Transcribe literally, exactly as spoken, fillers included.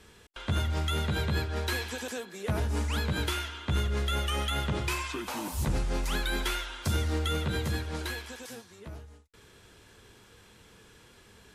Could be us. Could be us.